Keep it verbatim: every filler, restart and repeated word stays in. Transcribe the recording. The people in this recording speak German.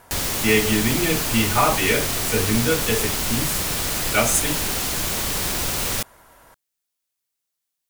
Der geringe pH-Wert verhindert effektiv, dass sich